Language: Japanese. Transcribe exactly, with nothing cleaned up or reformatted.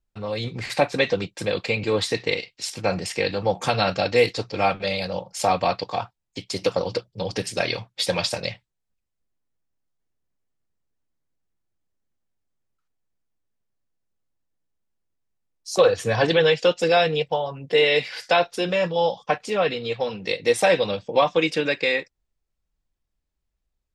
あの、い二つ目と三つ目を兼業してて、してたんですけれども、カナダでちょっとラーメン屋のサーバーとか、キッチンとかのお手のお手伝いをしてましたね。そうですね。初めの一つが日本で、二つ目もはち割日本で、で、最後のワーホリ中だけ